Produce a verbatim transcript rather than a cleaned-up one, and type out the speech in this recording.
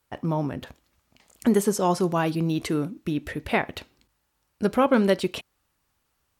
that moment. And this is also why you need to be prepared. The problem that you